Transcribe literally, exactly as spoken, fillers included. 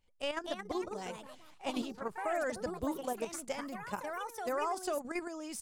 and the and bootleg, bootleg, and he prefers the bootleg extended cut. They're also, They're also re-released